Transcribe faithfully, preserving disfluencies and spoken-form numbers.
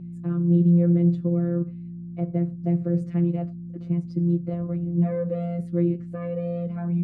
um, meeting your mentor. At that, that first time you got the chance to meet them, were you nervous? Were you excited? How were you